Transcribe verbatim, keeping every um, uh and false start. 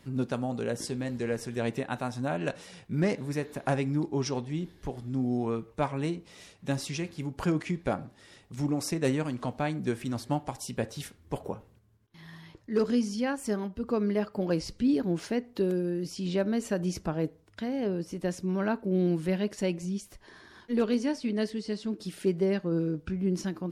notamment de la semaine de la solidarité internationale, mais vous êtes avec nous aujourd'hui pour nous parler d'un sujet qui vous préoccupe. Vous lancez d'ailleurs une campagne de financement participatif. Pourquoi ? L'Eurasia, c'est un peu comme l'air qu'on respire. En fait, euh, si jamais ça disparaîtrait, euh, c'est à ce moment-là qu'on verrait que ça existe. L'Eurasia, c'est une association qui fédère euh, plus d'une cinquantaine